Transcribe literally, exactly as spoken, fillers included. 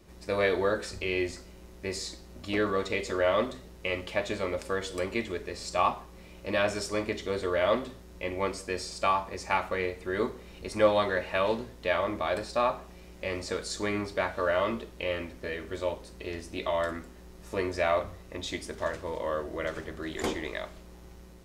So the way it works is this gear rotates around and catches on the first linkage with this stop, and as this linkage goes around, and once this stop is halfway through, it's no longer held down by the stop, and so it swings back around, and the result is the arm flings out and shoots the particle or whatever debris you're shooting out.